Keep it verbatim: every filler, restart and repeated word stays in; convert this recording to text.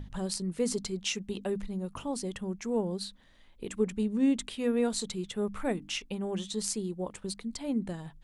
The person visited should be opening a closet or drawers. It would be rude curiosity to approach in order to see what was contained there.